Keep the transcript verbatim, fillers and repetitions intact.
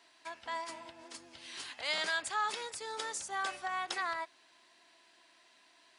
And I'm talking to myself at night.